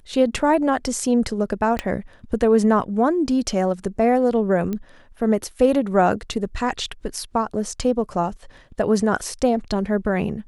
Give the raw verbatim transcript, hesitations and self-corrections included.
She had tried not to seem to look about her, but there was not one detail of the bare little room, from its faded rug to the patched but spotless tablecloth, that was not stamped on her brain.